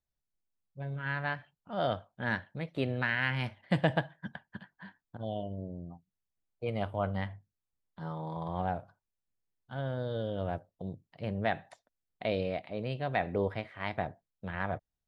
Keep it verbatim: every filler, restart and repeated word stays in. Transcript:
มันมาละเอออ่ะไม่กินม้าไงเออกินเนี่ยคนนะอ๋อแบบเออแบบผมเห็นแบบไอ้ไอ้นี่ก็แบบดูคล้ายๆแบบม้าแบบ